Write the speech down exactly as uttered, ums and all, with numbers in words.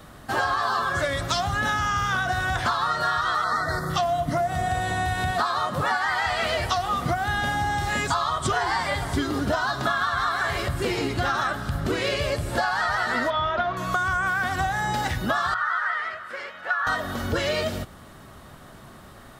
Say, oh Lord, oh Lord, oh praise, oh praise, oh praise, oh praise to the mighty God we serve. What a mighty, mighty God we